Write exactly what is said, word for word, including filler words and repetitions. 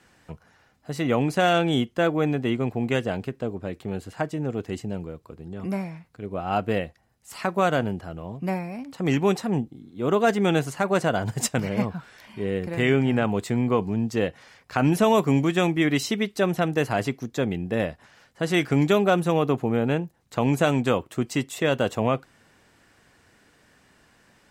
사실 영상이 있다고 했는데 이건 공개하지 않겠다고 밝히면서 사진으로 대신한 거였거든요. 네. 그리고 아베 사과라는 단어. 네. 참 일본 참 여러 가지 면에서 사과 잘 안 하잖아요. 예, 대응이나 뭐 증거, 문제. 감성어 긍부정 비율이 십이 점 삼 대 사십구 점인데 사실 긍정 감성어도 보면은 정상적, 조치 취하다, 정확